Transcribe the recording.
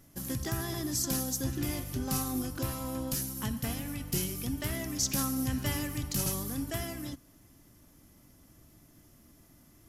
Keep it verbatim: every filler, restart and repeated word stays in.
The dinosaurs that lived long ago. I'm very big and very strong. I'm very tall and very